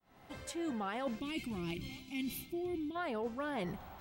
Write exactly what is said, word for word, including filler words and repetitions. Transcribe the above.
a two-mile bike ride, and four-mile run.